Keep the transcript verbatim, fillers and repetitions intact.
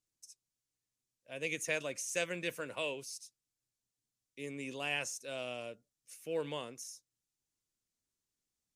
I think it's had like seven different hosts in the last uh, four months.